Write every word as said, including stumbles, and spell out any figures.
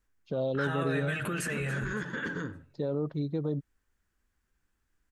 चलो हाँ भाई बढ़िया। बिल्कुल सही है। चलो ठीक है भाई।